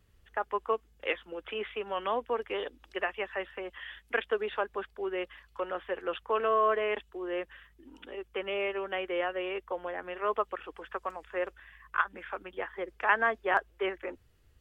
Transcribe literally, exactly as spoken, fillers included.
poco es muchísimo, ¿no? Porque gracias a ese resto visual pues pude conocer los colores, pude eh, tener una idea de cómo era mi ropa, por supuesto conocer a mi familia cercana ya desde